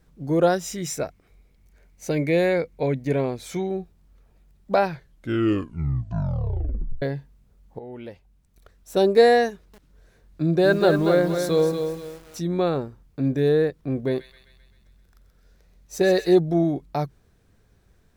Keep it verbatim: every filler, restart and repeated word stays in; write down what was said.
Gorasi sa sangge ojran su ɓah hole sangge nde nalwe so tima nde ngbɛ sɛ ebu